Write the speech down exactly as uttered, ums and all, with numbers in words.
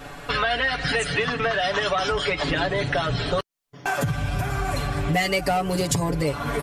मैंने अपने दिल में रहने वालों के जाने का तो... मैंने कहा मुझे छोड़ दे।